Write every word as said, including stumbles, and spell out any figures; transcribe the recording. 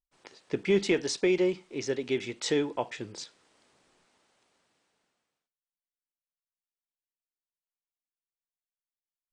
The beauty of the Speedy is that it gives you two options.